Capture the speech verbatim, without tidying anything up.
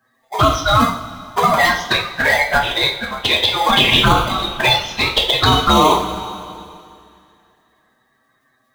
Lançando essa entrega feita no dia de hoje, já dando presente de Natal.